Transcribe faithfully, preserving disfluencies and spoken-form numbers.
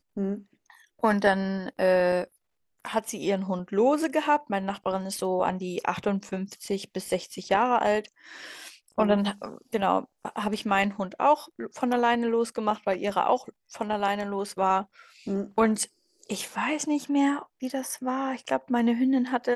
Mhm. Und dann äh, hat sie ihren Hund Lose gehabt. Meine Nachbarin ist so an die achtundfünfzig bis sechzig Jahre alt. Und dann, äh, genau, habe ich meinen Hund auch von alleine losgemacht, weil ihre auch von alleine los war. Mhm. Und ich weiß nicht mehr, wie das war. Ich glaube, meine Hündin hatte